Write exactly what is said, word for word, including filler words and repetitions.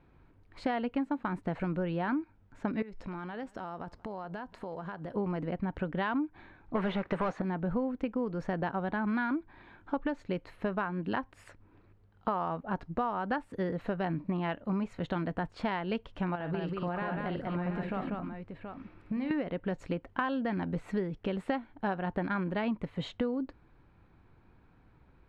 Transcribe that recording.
Kärleken som fanns där från början, som utmanades av att båda två hade omedvetna program och försökte få sina behov tillgodosedda av en annan, har plötsligt förvandlats av att badas i förväntningar och missförståndet att kärlek kan vara villkorad eller komma utifrån. utifrån. Nu är det plötsligt all denna besvikelse över att den andra inte förstod